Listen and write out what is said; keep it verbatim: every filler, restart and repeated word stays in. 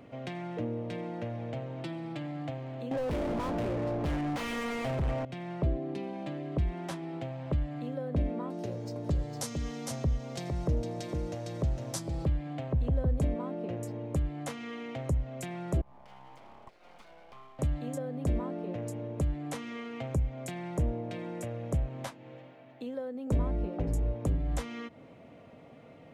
Elon Market. E-learning market. E-learning market. E-learning market. E-learning market.